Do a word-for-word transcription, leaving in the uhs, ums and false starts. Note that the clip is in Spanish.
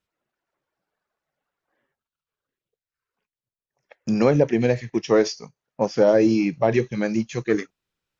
No es la primera vez que escucho esto. O sea, hay varios que me han dicho que les